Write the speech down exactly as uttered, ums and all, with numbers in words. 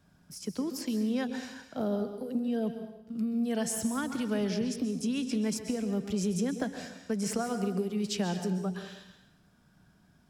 Конституции, не, не, не рассматривая жизнедеятельность первого президента Владислава Григорьевича Арденба.